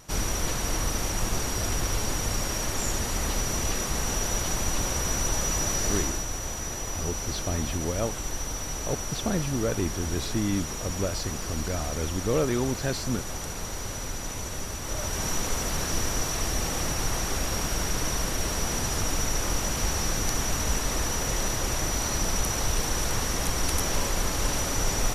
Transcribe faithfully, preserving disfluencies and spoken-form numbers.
Three. I hope this finds you well. I hope this finds you ready to receive a blessing from God as we go to the Old Testament.